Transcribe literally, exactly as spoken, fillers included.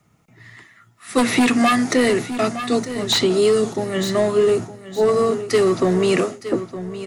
Fue firmante del pacto conseguido con el noble godo Teodomiro.